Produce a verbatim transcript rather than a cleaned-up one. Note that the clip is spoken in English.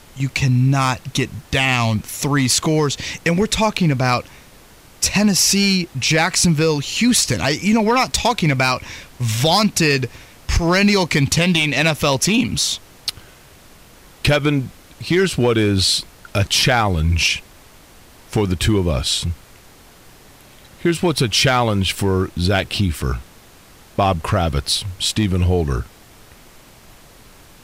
You cannot get down three scores. And we're talking about Tennessee, Jacksonville, Houston. I, you know, we're not talking about vaunted, perennial contending N F L teams. Kevin, here's what is a challenge for the two of us. Here's what's a challenge for Zach Kiefer, Bob Kravitz, Stephen Holder.